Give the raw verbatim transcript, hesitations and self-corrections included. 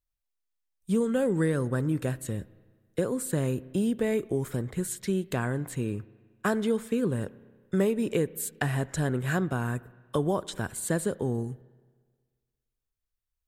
You'll know real when you get it. It'll say eBay Authenticity Guarantee. And you'll feel it. Maybe it's a head-turning handbag, a watch that says it all.